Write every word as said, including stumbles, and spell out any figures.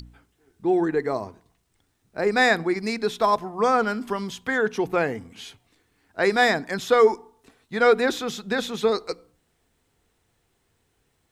Glory to God. Amen. We need to stop running from spiritual things. Amen. And so, you know, this is this is a